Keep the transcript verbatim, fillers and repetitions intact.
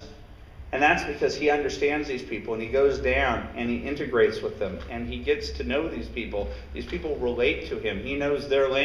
And that's because he understands these people, and he goes down and he integrates with them, and he gets to know these people. These people relate to him. He knows their language.